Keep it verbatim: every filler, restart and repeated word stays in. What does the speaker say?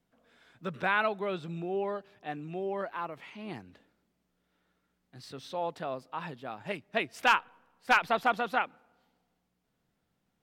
The battle grows more and more out of hand. And so Saul tells Ahijah, hey, hey, stop, stop, stop, stop, stop, stop.